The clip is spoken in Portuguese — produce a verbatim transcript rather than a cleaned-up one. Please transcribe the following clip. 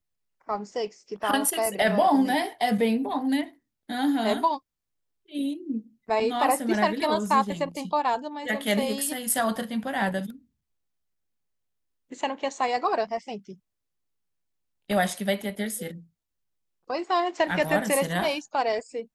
Round six, que tá Round uma Six febre é agora bom, também. né? É bem bom, né? É Aham, bom. sim. Vai, parece Nossa, é que disseram que ia lançar maravilhoso, a terceira gente. temporada, mas Já eu não quero que sei. saísse a outra temporada, viu? Disseram que ia sair agora, recente. Eu acho que vai ter a terceira. Pois é, disseram que ia ter a Agora, terceira esse será? mês, parece.